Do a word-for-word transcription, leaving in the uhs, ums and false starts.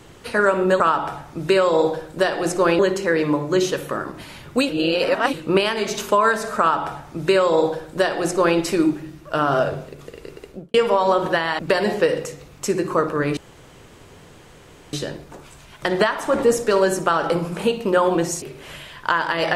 paramilitary bill that was going to military militia firm. We managed forest crop bill that was going to uh, give all of that benefit to the corporation. And that's what this bill is about, and make no mistake. Uh, I,